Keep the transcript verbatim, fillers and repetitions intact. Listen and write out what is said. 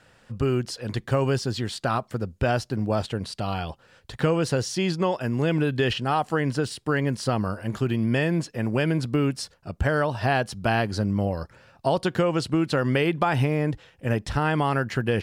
boots, and Tecovas is your stop for the best in Western style. Tecovas has seasonal and limited edition offerings this spring and summer, including men's and women's boots, apparel, hats, bags, and more. All Tecovas boots are made by hand in a time-honored tradition.